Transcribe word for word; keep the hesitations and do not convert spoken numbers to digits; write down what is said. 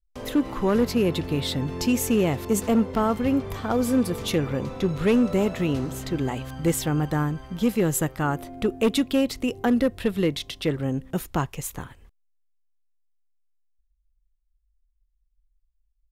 Through quality education, T C F is empowering thousands of children to bring their dreams to life. This Ramadan, give your zakat to educate the underprivileged children of Pakistan.